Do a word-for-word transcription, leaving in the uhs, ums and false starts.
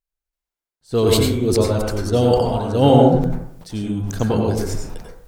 So he was left to his own, on his own to come up with